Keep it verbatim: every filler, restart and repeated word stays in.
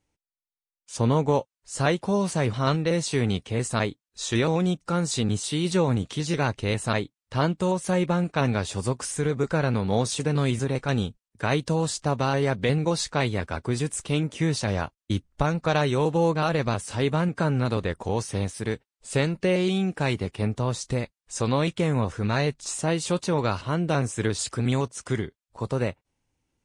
その後、最高裁判例集に掲載、主要日刊紙に紙以上に記事が掲載、担当裁判官が所属する部からの申し出のいずれかに、該当した場合や弁護士会や学術研究者や一般から要望があれば裁判官などで構成する選定委員会で検討して、その意見を踏まえ地裁所長が判断する仕組みを作ることで、